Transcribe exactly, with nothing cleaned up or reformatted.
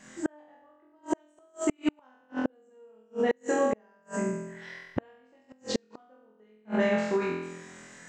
nesse lugar, assim. Pra mim fez muito sentido. Quando eu mudei também, eu fui